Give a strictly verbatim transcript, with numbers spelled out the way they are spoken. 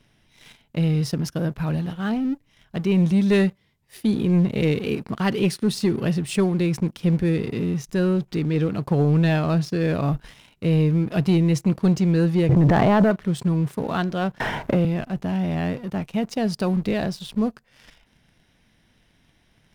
øh, som er skrevet af Paula Larraín. Og det er en lille, fin, øh, ret eksklusiv reception. Det er ikke sådan et kæmpe øh, sted. Det er midt under corona også, og, øh, og det er næsten kun de medvirkende, der er der, plus nogle få andre. Øh, og der er, der er Katja, så står hun der, er så smuk.